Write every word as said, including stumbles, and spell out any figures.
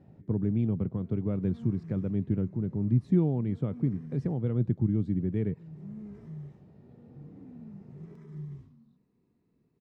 problemino per quanto riguarda il surriscaldamento in alcune condizioni, insomma, quindi siamo veramente curiosi di vedere